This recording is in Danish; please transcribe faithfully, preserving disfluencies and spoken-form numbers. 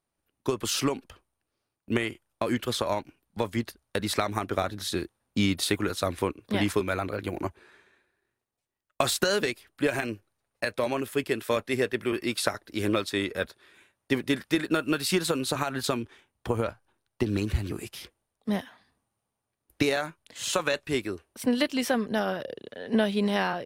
gået på slump med at ytre sig om, hvorvidt at islam har en berettigelse i et sekulært samfund, på ja. lige fod med alle andre religioner. Og stadigvæk bliver han af dommerne frikendt for, at det her, det blev ikke sagt i henhold til, at det, det, det, når, når de siger det sådan, så har det ligesom, prøv at høre, det mente han jo ikke. Ja. Det er så vatpikket. Sådan lidt ligesom, når, når hende her